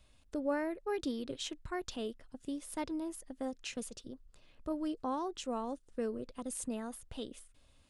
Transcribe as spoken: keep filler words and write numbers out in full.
The word or deed should partake of the suddenness of electricity, but we all drawl through it at a snail's pace.